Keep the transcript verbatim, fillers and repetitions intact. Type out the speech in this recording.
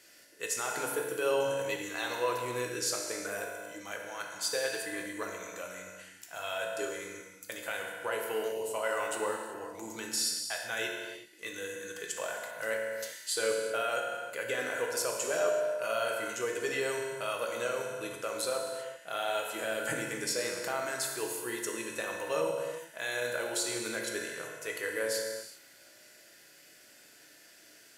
it's not going to fit the bill, and maybe an analog unit is something that you might want instead if you're going to be running and gunning, uh, doing any kind of rifle or firearms work or movements at night in the in the pitch black. All right. So uh, again, I hope this helped you out. Uh, if you enjoyed the video, uh, let me know. Leave a thumbs up. Uh, if you have anything to say in the comments, feel free to leave it down below. And I will see you in the next video. Take care, guys.